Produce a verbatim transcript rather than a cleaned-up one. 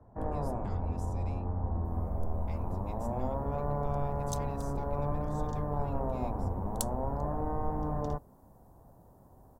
is not in the city, and it's not like, uh, it's kind of stuck in the middle, so they're playing gigs.